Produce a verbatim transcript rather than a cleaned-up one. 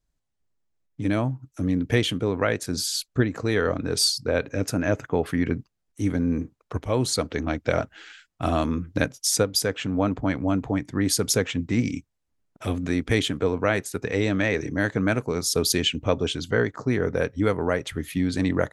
You know, I mean, the Patient Bill of Rights is pretty clear on this, that that's unethical for you to even propose something like that. Um, that's subsection one point one point three, subsection D of the Patient Bill of Rights that the A M A, the American Medical Association, publishes very clear that you have a right to refuse any rec